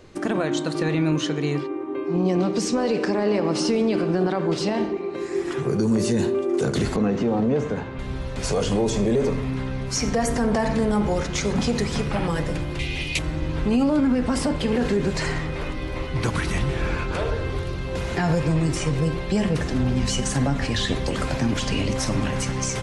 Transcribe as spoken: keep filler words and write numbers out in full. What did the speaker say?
Скрывают, что все время уши греют. Не, ну посмотри, королева, все и некогда на работе, а? Вы думаете, так легко найти вам место с вашим волчьим билетом? Всегда стандартный набор. Чулки, духи, помады. Нейлоновые посадки в лед уйдут. Добрый день. А вы думаете, вы первый, кто на меня всех собак вешает, только потому что я лицом уродилась?